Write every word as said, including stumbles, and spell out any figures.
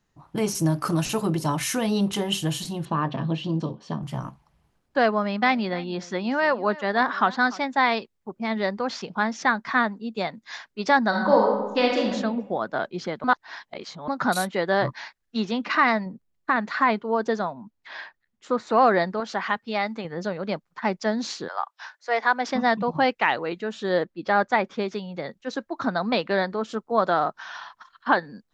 类型的可能是会比较顺应真实的事情发展和事情走向这样。对，我明白你的意思，因为我觉得好像现在普遍人都喜欢像看一点比较能够贴近生活的一些东西。类型，我们可能觉得已经看看太多这种说所有人都是 happy ending 的这种有点不太真实了，所以他们现在都会改为就是比较再贴近一点，就是不可能每个人都是过得很